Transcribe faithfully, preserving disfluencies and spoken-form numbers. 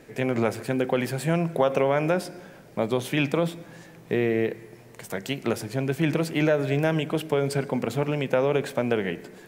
Tienes la sección de ecualización, cuatro bandas, más dos filtros, eh, que está aquí, la sección de filtros, y las dinámicos pueden ser compresor, limitador, expander gate.